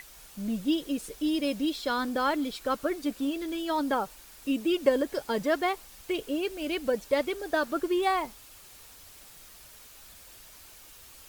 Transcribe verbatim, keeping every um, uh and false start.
मिगी इस हीरे दी शानदार लिश्का पर जकीन नेईं औंदा! इ'दी डलक अजब ऐ ते एह् मेरे बजटै दे मताबक बी ऐ।